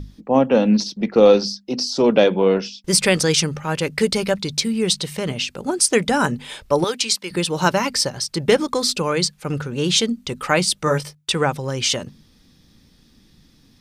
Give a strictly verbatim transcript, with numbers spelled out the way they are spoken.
importance because it's so diverse. This translation project could take up to two years to finish, but once they're done, Balochi speakers will have access to biblical stories from creation to Christ's birth to Revelation.